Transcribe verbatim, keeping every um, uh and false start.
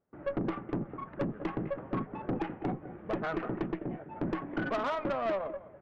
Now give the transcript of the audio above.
Bajando. Bajando.